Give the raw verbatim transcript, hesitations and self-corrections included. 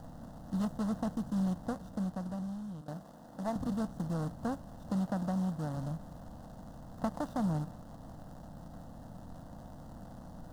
Если вы хотите иметь то, что никогда не имели, вам придется делать то, что никогда не делали. Коко Шанель.